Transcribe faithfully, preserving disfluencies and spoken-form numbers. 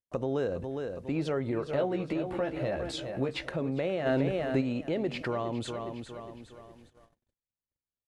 of the lid. These are your L E D print heads, which command the image drums